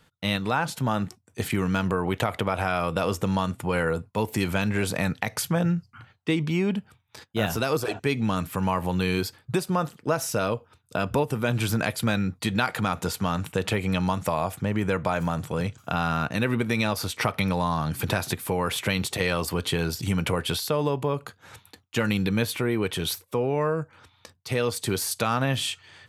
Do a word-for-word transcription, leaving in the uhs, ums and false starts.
And last month, if you remember, we talked about how that was the month where both the Avengers and X-Men debuted. Yeah. Uh, so that was a big month for Marvel news. This month, less so. Uh, both Avengers and X-Men did not come out this month. They're taking a month off. Maybe they're bi-monthly. Uh, and everything else is trucking along. Fantastic Four, Strange Tales, which is Human Torch's solo book. Journey into Mystery, which is Thor. Tales to Astonish,